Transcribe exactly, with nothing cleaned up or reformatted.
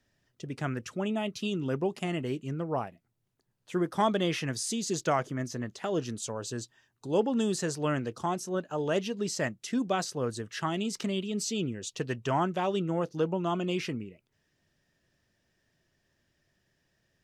to become the twenty nineteen Liberal candidate in the riding. Through a combination of CSIS documents and intelligence sources, Global News has learned the consulate allegedly sent two busloads of Chinese-Canadian seniors to the Don Valley North Liberal nomination meeting.